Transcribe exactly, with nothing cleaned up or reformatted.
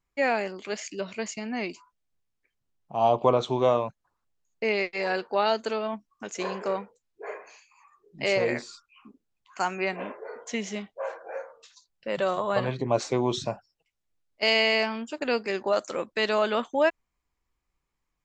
Ya, el res- los Resident Evil. Ah, ¿cuál has jugado? Eh, al cuatro, al cinco, El eh, seis. también. Sí, sí. Pero ¿Cuál bueno. es el que más te gusta? Eh, yo creo que el cuatro, pero lo jugué